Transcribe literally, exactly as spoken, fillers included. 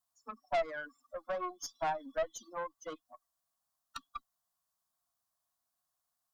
for players, arranged by Reginald Jacob.